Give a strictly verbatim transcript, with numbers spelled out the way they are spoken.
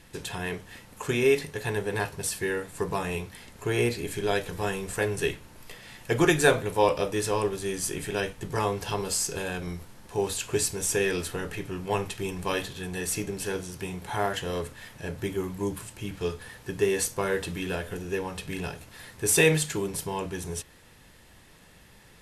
the time, create a kind of an atmosphere for buying, create, if you like, a buying frenzy. A good example of, all, of this always is, if you like, the Brown Thomas um, post-Christmas sales, where people want to be invited and they see themselves as being part of a bigger group of people that they aspire to be like, or that they want to be like. The same is true in small business.